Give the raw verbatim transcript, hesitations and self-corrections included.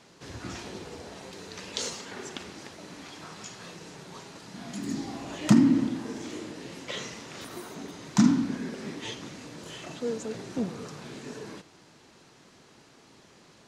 Что это за...